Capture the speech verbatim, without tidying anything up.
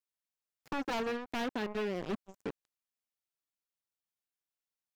two thousand five hundred eighty-six.